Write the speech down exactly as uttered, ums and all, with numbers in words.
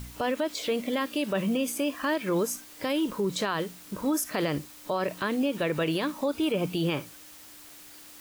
पर्वत श्रृंखला के बढ़ने से हर रोज कई भूचाल, भूस्खलन और अन्य गड़बड़ियां होती रहती हैं।